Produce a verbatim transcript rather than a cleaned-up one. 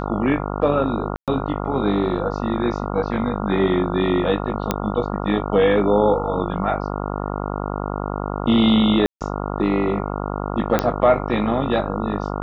cubrir todo el, todo el tipo de así de situaciones de, de ítems ocultos que tiene el juego o demás. Y este y pues aparte, ¿no? Ya este,